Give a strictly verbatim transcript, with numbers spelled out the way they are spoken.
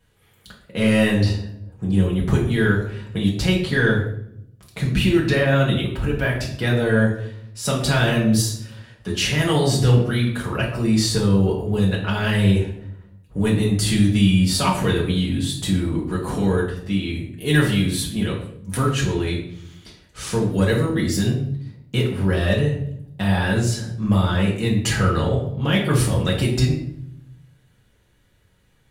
And when you know when you put your when you take your computer down and you put it back together, sometimes the channels don't read correctly. So when I went into the software that we use to record the interviews, you know, virtually, for whatever reason, it read as my internal microphone. Like it didn't